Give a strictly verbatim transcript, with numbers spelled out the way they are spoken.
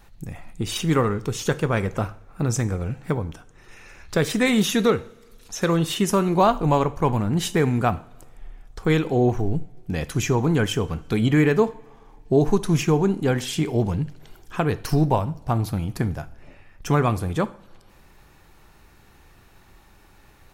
네, 이 십일월을 또 시작해봐야겠다 하는 생각을 해봅니다. 자, 시대의 이슈들 새로운 시선과 음악으로 풀어보는 시대음감. 토요일 오후 네, 두 시 오 분, 열 시 오 분, 또 일요일에도 오후 두 시 오 분, 열 시 오 분 하루에 두 번 방송이 됩니다. 주말 방송이죠.